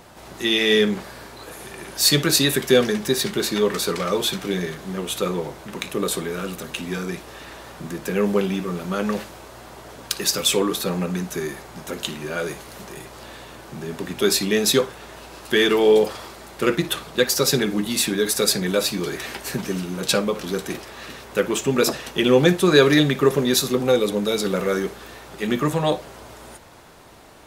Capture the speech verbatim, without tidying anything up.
Eh, siempre sí, efectivamente, siempre he sido reservado, siempre me ha gustado un poquito la soledad, la tranquilidad de, de tener un buen libro en la mano, estar solo, estar en un ambiente de, de tranquilidad, de, de, de un poquito de silencio, pero te repito, ya que estás en el bullicio, ya que estás en el ácido de, de la chamba, pues ya te, te acostumbras. En el momento de abrir el micrófono, y esa es una de las bondades de la radio, el micrófono